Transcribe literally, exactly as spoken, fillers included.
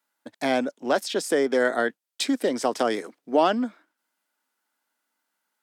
And let's just say there are two things I'll tell you. One,